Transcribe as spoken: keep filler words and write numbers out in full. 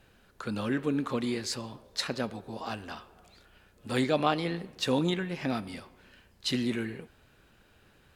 그 넓은 거리에서 찾아보고 알라. 너희가 만일 정의를 행하며 진리를